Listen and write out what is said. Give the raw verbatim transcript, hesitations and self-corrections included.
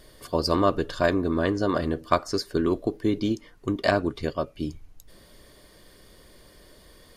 Frau Sommer betreiben gemeinsam eine Praxis für Logopädie und Ergotherapie.